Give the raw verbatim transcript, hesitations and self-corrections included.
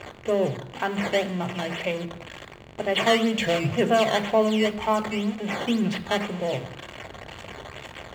So, uncertain of my fate. But I shall return hither or follow your party as soon as possible.